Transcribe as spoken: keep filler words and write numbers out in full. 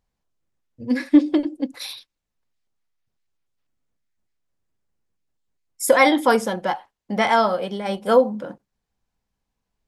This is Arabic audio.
سؤال الفيصل بقى ده، اه اللي هيجاوب.